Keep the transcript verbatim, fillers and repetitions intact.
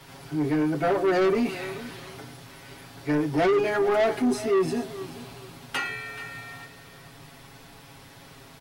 We got it about ready. Got it down there where I can seize it.